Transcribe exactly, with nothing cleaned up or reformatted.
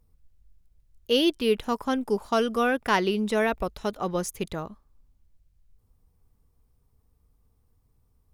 এই তীৰ্থখন কুশলগড় কালিঞ্জৰা পথত অৱস্থিত।